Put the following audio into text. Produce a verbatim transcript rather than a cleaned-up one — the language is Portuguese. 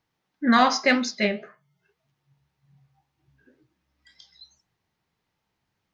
Nós temos tempo.